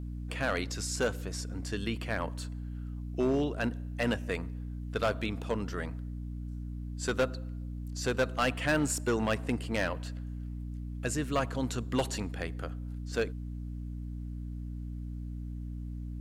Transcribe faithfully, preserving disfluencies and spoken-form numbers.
carry to surface and to leak out all and anything that I've been pondering, so that so that I can spill my thinking out, as if like onto blotting paper, so it